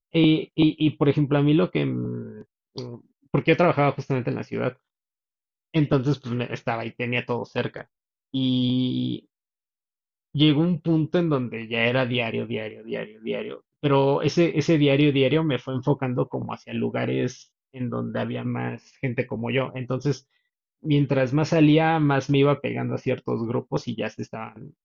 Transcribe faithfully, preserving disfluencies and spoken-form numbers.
Y, y, y, por ejemplo, a mí lo que, mm, mm, porque yo trabajaba justamente en la ciudad, entonces pues me estaba y tenía todo cerca. Y llegó un punto en donde ya era diario, diario, diario, diario. Pero ese, ese diario, diario me fue enfocando como hacia lugares en donde había más gente como yo. Entonces, mientras más salía, más me iba pegando a ciertos grupos y ya se estaban